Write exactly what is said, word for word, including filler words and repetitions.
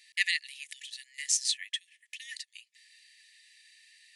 Evidently he thought it unnecessary to reply to me.